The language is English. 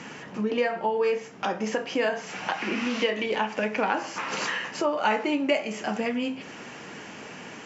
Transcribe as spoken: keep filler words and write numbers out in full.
William always uh, disappears immediately after class. So I think that is a very